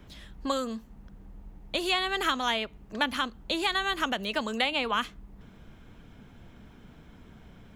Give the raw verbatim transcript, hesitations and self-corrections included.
มึงไอ้เฮียนั่นมันทำอะไรมันทำไอ้เฮียนั่นมันทำแบบนี้กับมึงได้ไงวะ